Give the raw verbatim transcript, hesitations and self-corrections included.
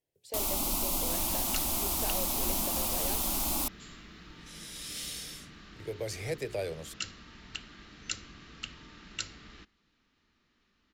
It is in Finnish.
selkeästi tuntuu, että nyt sä oot ylittänyt rajan. Eikö mä olisin heti tajunnut.